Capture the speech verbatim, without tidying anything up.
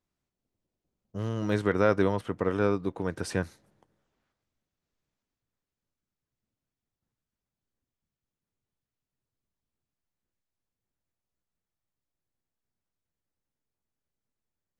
Mm, es verdad, debemos preparar la documentación.